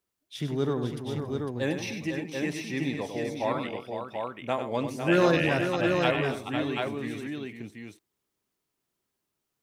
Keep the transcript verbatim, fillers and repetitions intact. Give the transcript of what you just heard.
She literally, she literally, and then she didn't kiss Jimmy the whole party. The whole party. Not once. Really, really, I was really, I was really confused.